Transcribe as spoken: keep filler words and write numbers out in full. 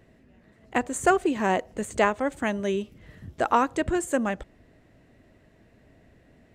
At the selfie hut, the staff are friendly. The octopus and my